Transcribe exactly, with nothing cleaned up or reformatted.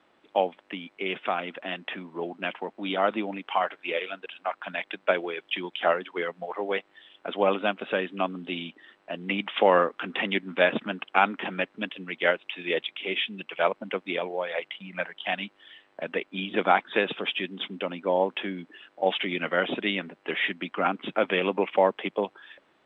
of the A five N two road network. We are the only part of the island that is not connected by way of dual carriageway or motorway, as well as emphasising on the uh, need for continued investment and commitment in regards to the education, the development of the L Y I T in Letterkenny, uh, the ease of access for students from Donegal to Ulster University, and that there should be grants available for people